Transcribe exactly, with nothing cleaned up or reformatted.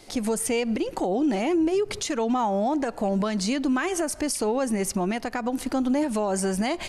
que você brincou, né? Meio que tirou uma onda com o bandido, mas as pessoas nesse momento acabam ficando nervosas, né?